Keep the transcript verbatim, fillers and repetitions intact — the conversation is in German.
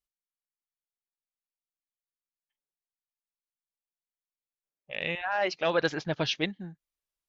Ja, ich glaube, das ist eine verschwinden